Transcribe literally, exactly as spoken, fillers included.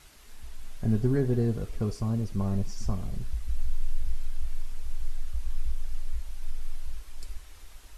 And the derivative of cosine is minus sine.